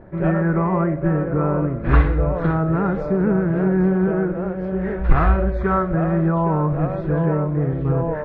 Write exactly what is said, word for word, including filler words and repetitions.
Geroyde galbim çalası, perşanı yok Hüseyin'ime.